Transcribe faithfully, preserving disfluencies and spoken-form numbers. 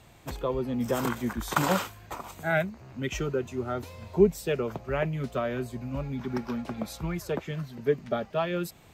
covers any damage due to snow, and make sure that you have good set of brand new tires. You do not need to be going to these snowy sections with bad tires.